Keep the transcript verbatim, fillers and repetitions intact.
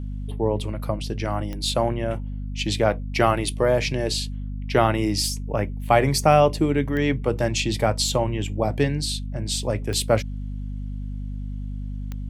worlds when it comes to Johnny and Sonya. She's got Johnny's brashness, Johnny's like fighting style to a degree, but then she's got Sonya's weapons and like the special